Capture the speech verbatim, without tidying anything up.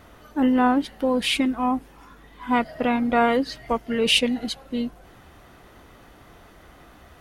A large portion of Haparanda's population speak